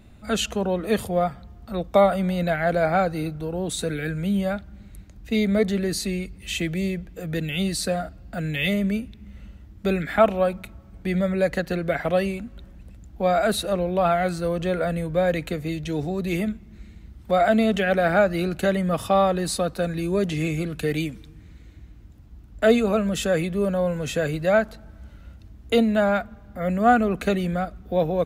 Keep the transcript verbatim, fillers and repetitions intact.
أشكر الإخوة القائمين على هذه الدروس العلمية في مجلس شبيب بن عيسى النعيمي بالمحرق بمملكة البحرين، وأسأل الله عز وجل أن يبارك في جهودهم وأن يجعل هذه الكلمة خالصة لوجهه الكريم. أيها المشاهدون والمشاهدات، إن عنوان الكلمة وهو